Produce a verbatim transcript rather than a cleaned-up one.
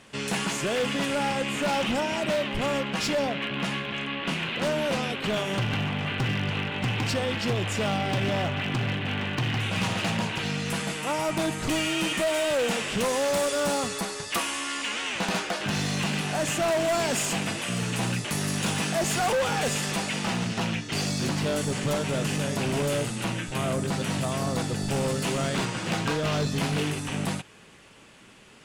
Save me lads, I've had a puncture. And I can't change a tyre. I'm a queen for a corner. S O S! S O S! Returned to burn without saying a word. Piled in the car in the pouring rain. The ivy leaf